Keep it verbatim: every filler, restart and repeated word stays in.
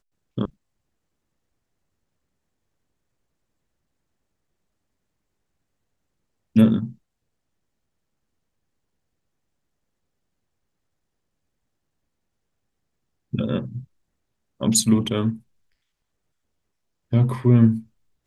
Ja. Ja. Ja. Absolut, ja. Ja, cool.